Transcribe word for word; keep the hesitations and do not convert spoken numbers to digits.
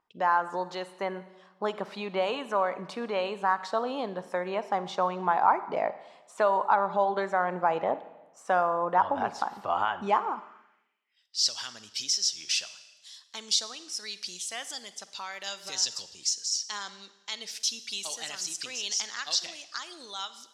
Basel just in like a few days, or in two days actually, in the thirtieth, I'm showing my art there. So our holders are invited. So that oh, will be fun. fun. Yeah. So how many pieces are you showing? I'm showing three pieces, and it's a part of... Physical uh, pieces. Um, N F T pieces oh, N F T on screen. Pieces. And actually, okay. I love